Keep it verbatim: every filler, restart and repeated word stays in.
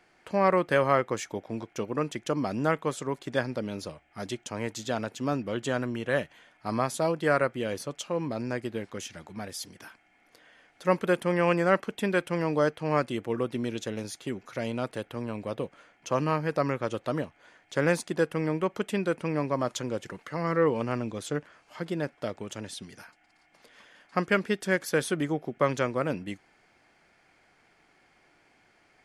통화로 대화할 것이고 궁극적으로는 직접 만날 것으로 기대한다면서 아직 정해지지 않았지만 멀지 않은 미래에 아마 사우디아라비아에서 처음 만나게 될 것이라고 말했습니다. 트럼프 대통령은 이날 푸틴 대통령과의 통화 뒤 볼로디미르 젤렌스키 우크라이나 대통령과도 전화회담을 가졌다며 젤렌스키 대통령도 푸틴 대통령과 마찬가지로 평화를 원하는 것을 확인했다고 전했습니다. 한편 피트 헥세스 미국 국방장관은 미